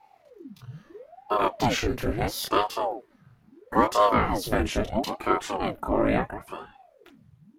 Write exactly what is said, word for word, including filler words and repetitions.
In addition to his skating, Godiva has ventured into coaching and choreography.